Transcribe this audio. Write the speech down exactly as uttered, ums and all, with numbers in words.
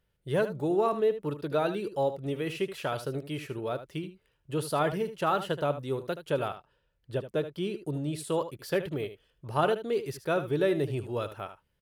यह गोवा में पुर्तगाली औपनिवेशिक शासन की शुरुआत थी, जो साढ़े चार शताब्दियों तक चला, जब तक कि उन्नीस सौ इकसठ में भारत में इसका विलय नहीं हुआ था।